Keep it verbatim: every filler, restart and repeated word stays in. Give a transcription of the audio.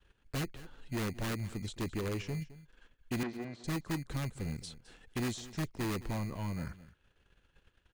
But you have pardon for the stipulation. It is in sacred confidence. It is strictly upon honor.